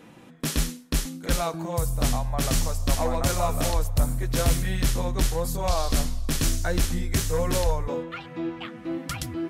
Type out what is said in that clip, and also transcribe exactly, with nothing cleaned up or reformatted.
Ke la costa, ama la costa, awa ke la fosta, ke jamito, ke proswara, I D ke dololo.